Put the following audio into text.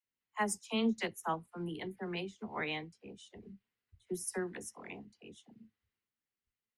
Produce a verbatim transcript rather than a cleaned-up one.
has changed itself from the information orientation to service orientation.